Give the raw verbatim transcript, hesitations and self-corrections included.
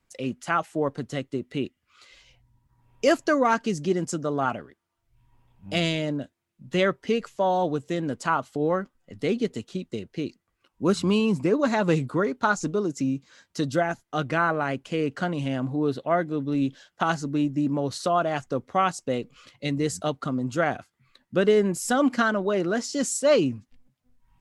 a top four protected pick. If the Rockets get into the lottery mm-hmm. and their pick fall within the top four, they get to keep their pick, which means they will have a great possibility to draft a guy like Cade Cunningham, who is arguably possibly the most sought after prospect in this upcoming draft. But in some kind of way, let's just say